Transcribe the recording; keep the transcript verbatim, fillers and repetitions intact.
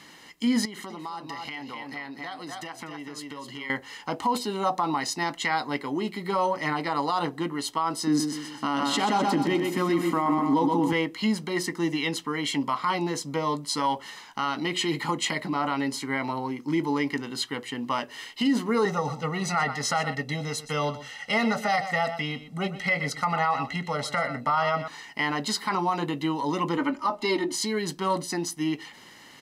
easy for the mod to handle, and that was definitely this build here. I posted it up on my Snapchat like a week ago, and I got a lot of good responses. Uh, shout out to Big Philly from Local Vape. He's basically the inspiration behind this build, so uh, make sure you go check him out on Instagram. I'll leave a link in the description, but he's really the, the reason I decided to do this build, and the fact that the Rig Pig is coming out and people are starting to buy them, and I just kind of wanted to do a little bit of an updated series build since the